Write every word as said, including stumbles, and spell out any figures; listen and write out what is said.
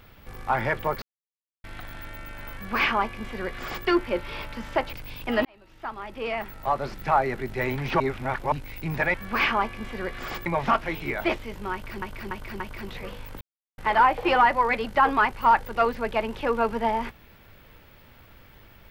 I have to accept. Well, I consider it stupid to set it in the name of some idea. Others die every day in your in the name. Well, I consider it name of that idea. This is my, con my, con my, con my country. And I feel I've already done my part for those who are getting killed over there.